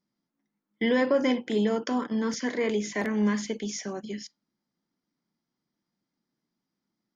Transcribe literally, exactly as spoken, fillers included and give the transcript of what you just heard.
Luego del piloto no se realizaron más episodios.